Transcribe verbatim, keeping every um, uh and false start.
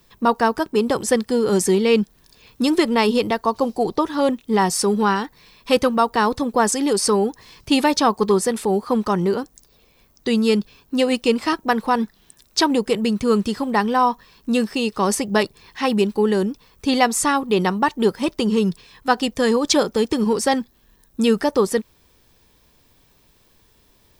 báo cáo các biến động dân cư ở dưới lên. Những việc này hiện đã có công cụ tốt hơn là số hóa, hệ thống báo cáo thông qua dữ liệu số, thì vai trò của tổ dân phố không còn nữa. Tuy nhiên, nhiều ý kiến khác băn khoăn. Trong điều kiện bình thường thì không đáng lo, nhưng khi có dịch bệnh hay biến cố lớn thì làm sao để nắm bắt được hết tình hình và kịp thời hỗ trợ tới từng hộ dân, như các tổ dân